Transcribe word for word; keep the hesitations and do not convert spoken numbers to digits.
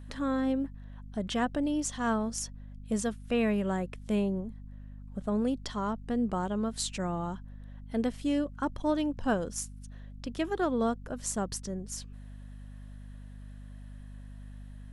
time, a Japanese house is a fairy-like thing, with only top and bottom of straw and a few upholding posts to give it a look of substance.